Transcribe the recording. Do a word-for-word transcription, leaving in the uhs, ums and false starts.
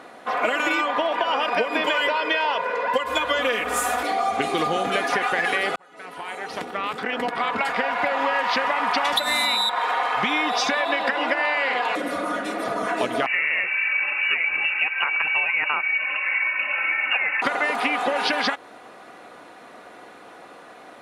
Team को बाहर करने में कामयाब पटना पायरेट्स। बिल्कुल होम लेग से पहले पटना पायरेट्स अपना आखिरी मुकाबला खेलते हुए शिवम चौधरी बीच से निकल गए और करने की कोशिश